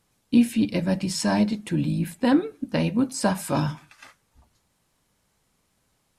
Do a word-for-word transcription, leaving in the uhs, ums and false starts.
If he ever decided to leave them, they would suffer.